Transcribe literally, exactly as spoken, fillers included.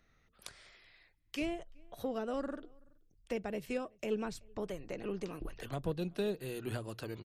¿Qué jugador te pareció el más potente en el último encuentro? El más potente, eh, Luis Acosta. Me,